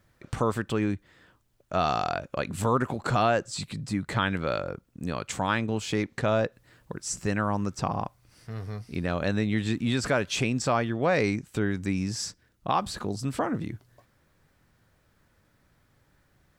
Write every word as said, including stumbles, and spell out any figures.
perfectly uh, like vertical cuts. You could do kind of a you know a triangle shaped cut where it's thinner on the top. Mm-hmm. You know, and then you're just, you just got to chainsaw your way through these obstacles in front of you.